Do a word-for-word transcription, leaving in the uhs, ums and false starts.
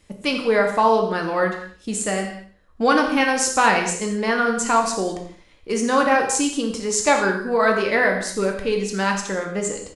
I think we are followed, my lord, he said. One of Hanna's spies in Manon's household is no doubt seeking to discover who are the Arabs who have paid his master a visit.